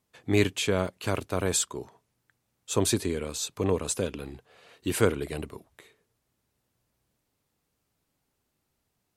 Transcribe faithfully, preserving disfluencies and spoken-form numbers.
Mircea Cartarescu, som citeras på några ställen i föreliggande bok.